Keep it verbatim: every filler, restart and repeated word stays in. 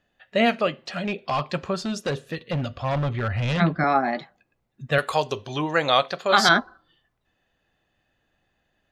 They have like tiny octopuses that fit in the palm of your hand. Oh, God. They're called the blue ring octopus. Uh-huh.